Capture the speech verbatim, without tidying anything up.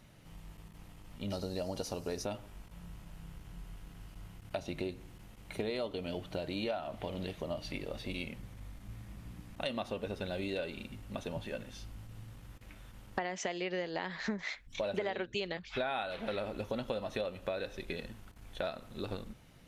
y no tendría mucha sorpresa. Así que creo que me gustaría por un desconocido, así hay más sorpresas en la vida y más emociones. Para salir de la Para de salir. la rutina. Claro, los, los conozco demasiado a mis padres, así que ya los,